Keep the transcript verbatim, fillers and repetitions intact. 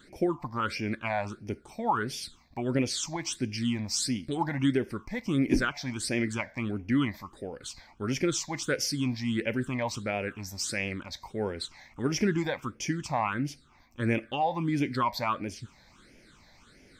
chord progression as the chorus, but we're going to switch the G and the C. What we're going to do there for picking is actually the same exact thing we're doing for chorus. We're just going to switch that C and G. Everything else about it is the same as chorus. And we're just going to do that for two times, and then all the music drops out, and it's